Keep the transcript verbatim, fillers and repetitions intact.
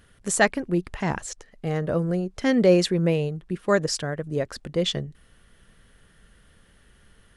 The second week passed, and only ten days remained before the start of the expedition.